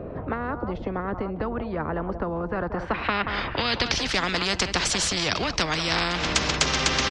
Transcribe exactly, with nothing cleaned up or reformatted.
مع عقد اجتماعات دورية على مستوى وزارة الصحة وتكثيف عمليات التحسيسية والتوعية.